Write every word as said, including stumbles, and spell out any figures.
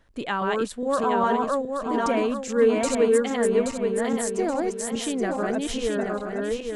The hours wore on, the day drew to its end, and still she never appeared.